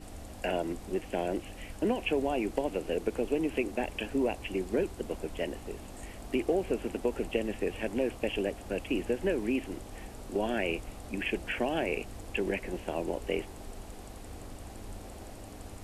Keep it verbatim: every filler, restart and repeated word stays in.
um, with science. I'm not sure why you bother, though, because when you think back to who actually wrote the Book of Genesis, the authors of the Book of Genesis had no special expertise. There's no reason why you should try to reconcile what they